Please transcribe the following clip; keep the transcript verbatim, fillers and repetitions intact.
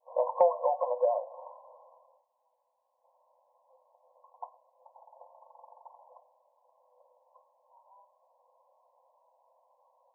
and fully open the gas.